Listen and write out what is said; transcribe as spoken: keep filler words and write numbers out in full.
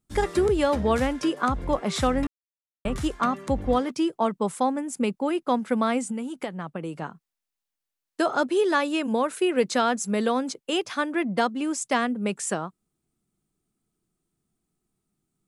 का two year warranty आपको assurance है कि आपको क्वालिटी और परफॉर्मेंस में कोई कॉम्प्रोमाइज नहीं करना पड़ेगा। तो अभी लाइए Morphy Richards मेलॉन्ज eight hundred W stand mixer.